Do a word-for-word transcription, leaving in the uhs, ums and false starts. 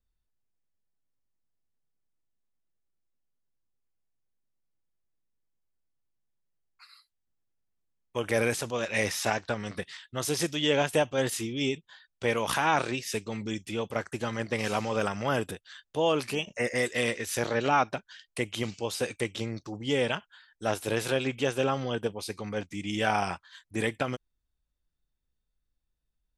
Por querer ese poder, exactamente. No sé si tú llegaste a percibir, pero Harry se convirtió prácticamente en el amo de la muerte, porque eh, eh, eh, se relata que quien, pose- que quien tuviera las tres reliquias de la muerte, pues se convertiría directamente.